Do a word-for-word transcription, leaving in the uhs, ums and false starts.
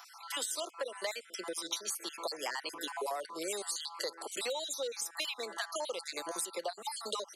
Più sorprendenti musicisti italiani di World Music, curioso e sperimentatore delle musiche dal mondo,